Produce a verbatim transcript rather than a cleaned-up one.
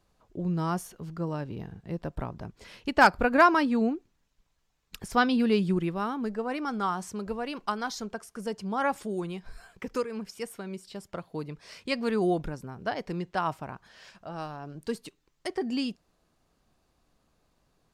у нас в голове. Это правда. Итак, программа Ю. С вами Юлия Юрьева. Мы говорим о нас, мы говорим о нашем, так сказать, марафоне, который мы все с вами сейчас проходим. Я говорю образно, да, это метафора. То есть это длительность.